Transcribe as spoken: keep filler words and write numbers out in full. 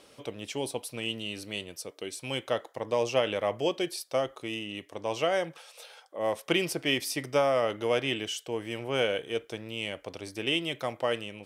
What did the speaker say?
там ничего, собственно, и не изменится. То есть мы как продолжали работать, так и продолжаем. В принципе, всегда говорили, что VMware — это не подразделение компании. Ну,